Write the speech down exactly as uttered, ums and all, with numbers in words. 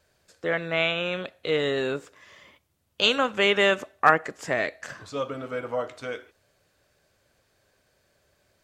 Their name is Innovative Architect. What's up, Innovative Architect?